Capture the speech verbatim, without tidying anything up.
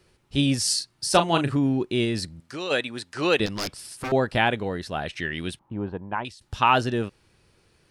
He's someone who is good. He was good in like four categories last year. He was he was a nice, positive